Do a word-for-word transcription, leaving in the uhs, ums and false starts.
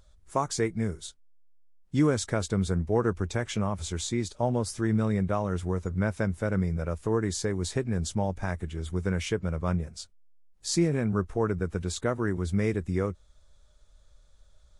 Fox eight News. U S Customs and Border Protection officers seized almost three million dollars worth of methamphetamine that authorities say was hidden in small packages within a shipment of onions. C N N reported that the discovery was made at the O